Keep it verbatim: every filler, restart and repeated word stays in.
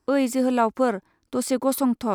ओइ जोहोलावफोर, दसे गसंथ'